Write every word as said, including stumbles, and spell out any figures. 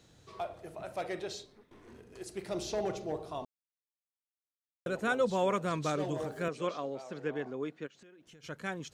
if, if I could just, it's become so much more common. سەرەتا لەو باوەڕەدان بارودۆخەکە زۆر ئاڵۆزتر دەبێت لەوەی پێشتر کێشەکانی